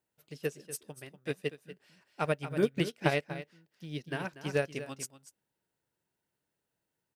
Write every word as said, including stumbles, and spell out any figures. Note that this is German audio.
Instrument befinden, aber die Möglichkeiten, die nach dieser Demonstration